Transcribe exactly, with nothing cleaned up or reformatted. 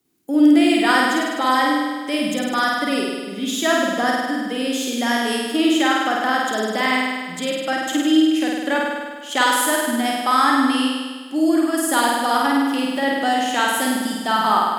उं'दे राज्यपाल ते जमातरे ऋषभदत्त दे शिलालेखें शा पता चलदा ऐ जे पच्छमी क्षत्रप शासक नहपान ने पूर्व सातवाहन खेतर पर शासन कीता हा।